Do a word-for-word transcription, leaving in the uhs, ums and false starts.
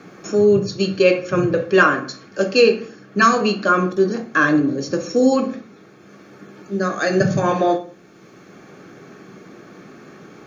foods we get from the plant. Okay, now we come to the animals. The food now in the form of